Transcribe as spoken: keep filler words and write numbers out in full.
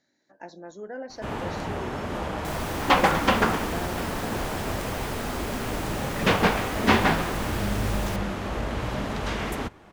Es mesura la saturació